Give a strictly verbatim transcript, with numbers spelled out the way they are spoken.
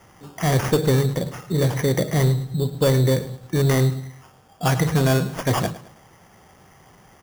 as a painter, illustrator and bookbinder in an artisanal fashion.